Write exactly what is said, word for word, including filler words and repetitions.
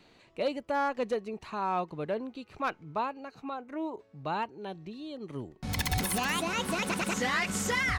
cái ta cái giật dinh thao của đơn kí khmat bát nắc khmat ru bát na điên ru